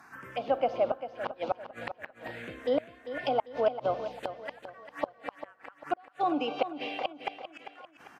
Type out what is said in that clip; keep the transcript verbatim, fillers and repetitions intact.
es lo que se va, que se va a llevar. El acuerdo. Profundizar